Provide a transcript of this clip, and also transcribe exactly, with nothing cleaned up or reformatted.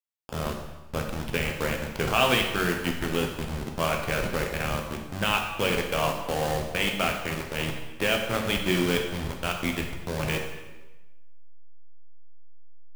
um, like you were saying, Brandon. So highly encourage you if you're listening to the podcast right now to not play the golf ball made by TaylorMade. Definitely do it. You will not be disappointed.